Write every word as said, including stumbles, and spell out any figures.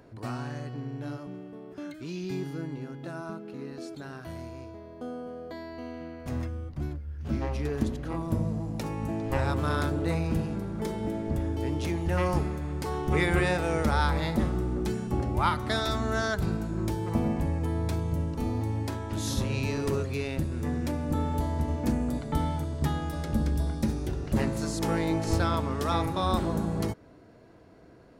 brighten up even your darkest night. You just call out my name, and you know wherever I am, oh, I come running to see you again. It's a spring, summer, or fall,